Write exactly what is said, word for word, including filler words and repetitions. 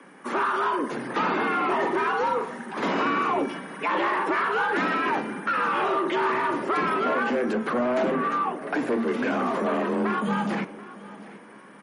Problem? Oh, problem? Oh, you got a problem? Oh, got a problem? Object of pride? I think we've got a problem.